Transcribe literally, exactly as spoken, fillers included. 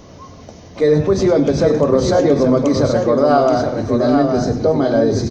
que después iba a empezar por Rosario, como aquí se recordaba, y finalmente se toma la decisión